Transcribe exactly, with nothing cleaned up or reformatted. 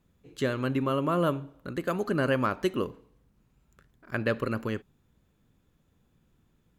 Jangan mandi malam-malam, nanti kamu kena rematik loh. Anda pernah punya